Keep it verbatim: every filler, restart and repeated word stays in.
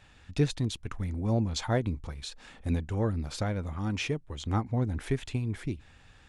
Distance between Wilma's hiding place and the door in the side of the Han ship was not more than fifteen feet.